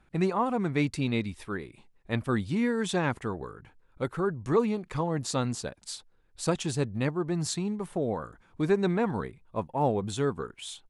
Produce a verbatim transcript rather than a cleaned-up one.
In the autumn of eighteen eighty-three, and for years afterward, occurred brilliant colored sunsets, such as had never been seen before within the memory of all observers.